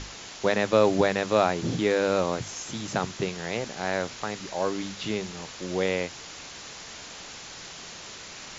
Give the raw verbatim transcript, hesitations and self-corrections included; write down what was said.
whenever whenever I hear or see something, right, I find the origin of where